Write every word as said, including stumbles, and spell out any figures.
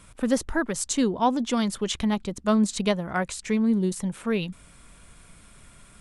For this purpose, too, all the joints which connect its bones together are extremely loose and free.